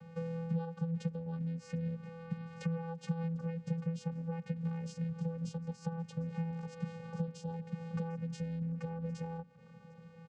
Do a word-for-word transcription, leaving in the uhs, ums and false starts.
Welcome to the Oneness City. For all time, great thinkers have recognized the importance of the thoughts we have. Quotes like, garbage in, garbage out.